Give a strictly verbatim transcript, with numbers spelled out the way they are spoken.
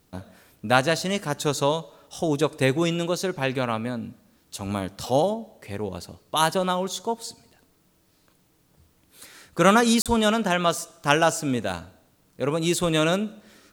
나 자신이 갇혀서 허우적대고 있는 것을 발견하면 정말 더 괴로워서 빠져나올 수가 없습니다. 그러나 이 소녀는 닮았, 달랐습니다. 여러분, 이 소녀는